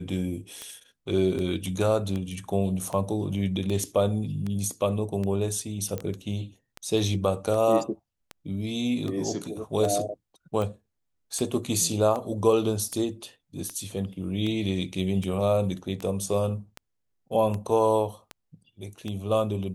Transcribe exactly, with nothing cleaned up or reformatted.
de, euh, du gars de, du, Con- du Franco, du, de l'Espagne, l'hispano-congolais, si, il s'appelle qui? Serge Et Ibaka. c'est Oui, euh, et c'est ok, pour ouais, c'est, ouais. Cet O K C-là, ou Golden State, de Stephen Curry, de Kevin Durant, de Klay Thompson, ou encore les Cleveland, de